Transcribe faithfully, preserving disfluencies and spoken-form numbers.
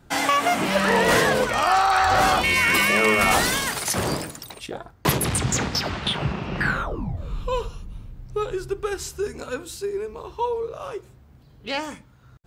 Oh, that is the best thing I've seen in my whole life. Yeah.